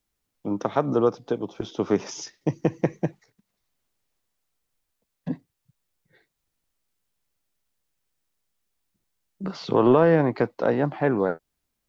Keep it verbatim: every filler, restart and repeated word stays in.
انت لحد دلوقتي بتقبض فيس تو فيس؟ بس والله يعني كانت ايام حلوه.